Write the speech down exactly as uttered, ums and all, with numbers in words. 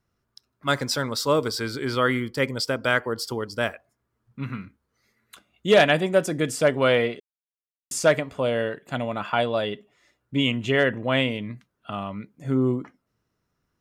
my concern with Slovis is, is are you taking a step backwards towards that? Mm-hmm. Yeah, and I think that's a good segue. Second player kind of want to highlight being Jared Wayne, um, who